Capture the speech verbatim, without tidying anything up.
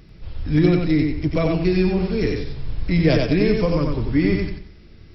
διότι υπάρχουν και δύο μορφές. Οι γιατροί, οι φαρμακοποιοί,